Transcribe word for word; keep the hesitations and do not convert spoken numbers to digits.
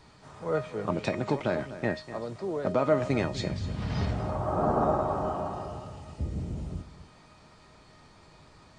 I'm a technical player, yes. Above everything else, yes.